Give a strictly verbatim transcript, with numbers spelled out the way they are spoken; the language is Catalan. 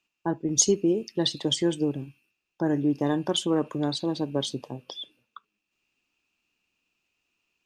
Al principi, la situació és dura, però lluitaran per sobreposar-se a les adversitats.